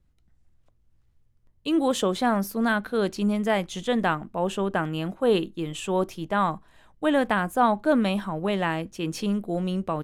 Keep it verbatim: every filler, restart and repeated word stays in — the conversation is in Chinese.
英国首相苏纳克今天在执政党保守党年会演说提到，为了打造更美好未来，减轻国民保